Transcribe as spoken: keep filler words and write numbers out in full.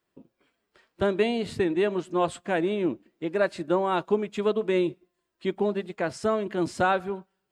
Também estendemos nosso carinho e gratidão à Comitiva do Bem, que com dedicação incansável